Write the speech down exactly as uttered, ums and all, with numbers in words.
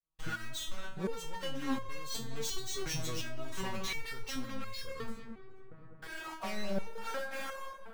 Parents, what is one of your biggest misconceptions as you move from a teacher to an administrator?